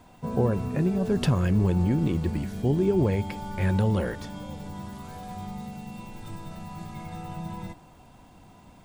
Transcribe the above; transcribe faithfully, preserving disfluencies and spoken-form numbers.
or at any other time when you need to be fully awake and alert.